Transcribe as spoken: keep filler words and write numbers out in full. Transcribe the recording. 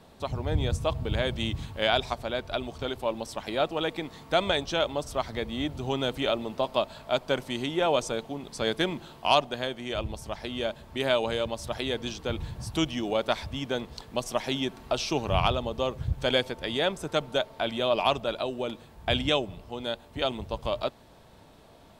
رومانيا يستقبل هذه الحفلات المختلفة والمسرحيات، ولكن تم إنشاء مسرح جديد هنا في المنطقة الترفيهية، وسيكون سيتم عرض هذه المسرحية بها، وهي مسرحية ديجيتال ستوديو، وتحديدا مسرحية الشهرة، على مدار ثلاثة أيام. ستبدأ العرض الأول اليوم هنا في المنطقة